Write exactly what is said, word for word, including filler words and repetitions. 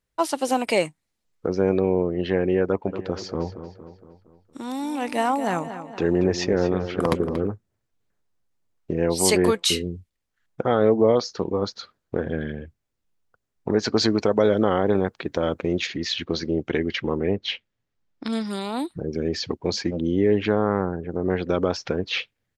Nossa, tá fazendo o quê? fazendo engenharia da computação. Hum, legal, Léo. Termina esse ano, no final do ano. E aí eu vou Você ver curte? se. Ah, eu gosto, eu gosto. É, Vamos ver se eu consigo trabalhar na área, né? Porque tá bem difícil de conseguir emprego ultimamente. Uhum. Mas aí se eu conseguir, aí já, já vai me ajudar bastante.